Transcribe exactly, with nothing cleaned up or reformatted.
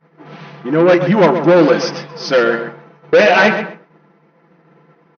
You know what? You are rollist, sir. I...